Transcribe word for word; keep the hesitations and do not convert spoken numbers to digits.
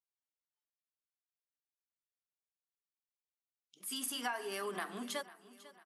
Sí, sí, Gaby, de una. Muchas